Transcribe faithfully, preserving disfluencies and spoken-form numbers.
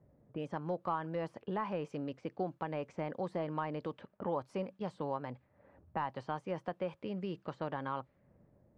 Tiinsä mukaan myös läheisimmiksi kumppaneikseen usein mainitut Ruotsin ja Suomen. Päätös asiasta tehtiin viikko sodan alkuun.